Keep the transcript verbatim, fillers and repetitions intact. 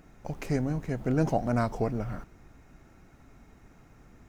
โอเคไม่โอเคเป็นเรื่องของอนาคตเหรอฮะ